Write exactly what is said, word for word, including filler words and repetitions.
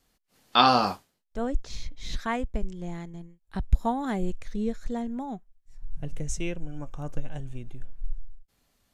A. Deutsch schreiben lernen. Apprends à écrire l'allemand. الكثير من مقاطع الفيديو.